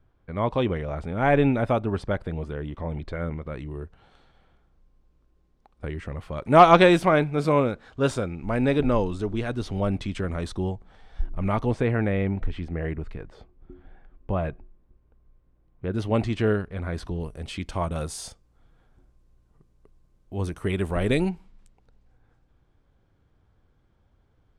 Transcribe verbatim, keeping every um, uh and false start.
And I'll call you by your last name. I didn't. I thought the respect thing was there. You calling me Tim? I thought you were. I thought you were trying to fuck. No, okay, it's fine. Listen, listen. My nigga knows that we had this one teacher in high school. I'm not gonna say her name because she's married with kids. But we had this one teacher in high school, and she taught us. Was it creative writing?